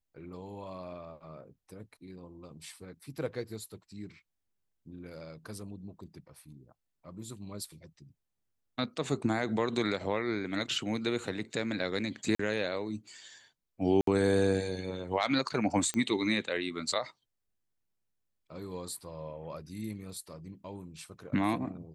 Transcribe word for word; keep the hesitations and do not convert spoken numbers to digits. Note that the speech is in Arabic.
اللي هو التراك ايه ده، والله مش فاكر. في تراكات يا اسطى كتير، ل- كذا مود ممكن تبقى فيه يعني. ابو يوسف مميز في الحته دي. اتفق معاك برضو، الحوار اللي مالكش مود ده بيخليك تعمل اغاني كتير رايقه قوي. و... وعامل اكتر من خمسمية اغنيه تقريبا، صح؟ ايوه يا اسطى، هو قديم يا اسطى، قديم قوي، مش فاكر ما